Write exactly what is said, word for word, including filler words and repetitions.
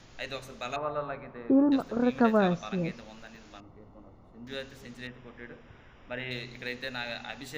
అయితే ఒకసారి బల వల్ల లాగితే రికవర్ సింజు అయితే సెంచరీ అయితే కొట్టాడు. మరి ఇక్కడైతే నా అభిషేక్